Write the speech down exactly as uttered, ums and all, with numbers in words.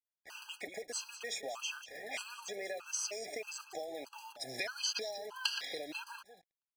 You can put this in the dishwasher. It's made out of the same thing as bowling. It's very strong. It'll never